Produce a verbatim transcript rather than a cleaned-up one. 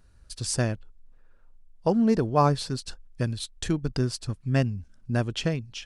said, "Only the wisest and stupidest of men never change."